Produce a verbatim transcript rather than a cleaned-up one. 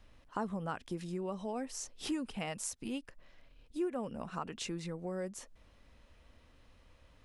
I will not give you a horse. You can't speak. You don't know how to choose your words.